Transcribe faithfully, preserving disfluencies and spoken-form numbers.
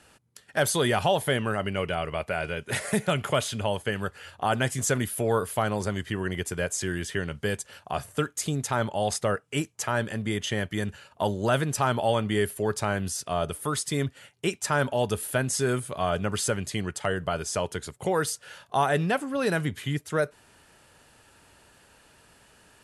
Absolutely, yeah. Hall of Famer. I mean, no doubt about that. that unquestioned Hall of Famer. Uh, nineteen seventy-four Finals M V P. We're going to get to that series here in a bit. Uh, thirteen-time All-Star, eight-time N B A champion, eleven-time All-N B A, four times uh, the first team, eight-time All-Defensive, uh, number seventeen, retired by the Celtics, of course, uh, and never really an M V P threat.